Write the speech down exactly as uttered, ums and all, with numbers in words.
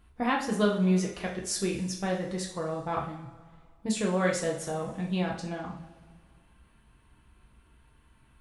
Perhaps his love of music kept it sweet in spite of the discord all about him. Mister Lorry said so, and he ought to know.